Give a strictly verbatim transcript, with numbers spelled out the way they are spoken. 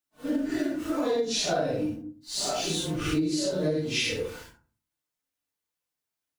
for a chain such as would please her ladyship.